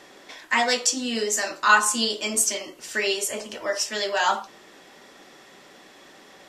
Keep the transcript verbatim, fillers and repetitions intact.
I like to use um, Aussie Instant Freeze. I think it works really well.